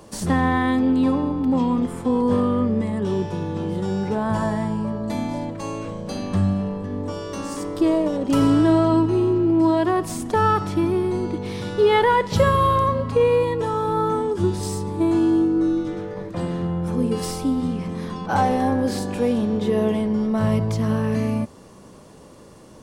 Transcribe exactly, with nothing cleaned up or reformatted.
Sang your mournful melody and rhymes, scared in knowing what I'd started, yet I jumped in all the same. For you see, I am a stranger in my time.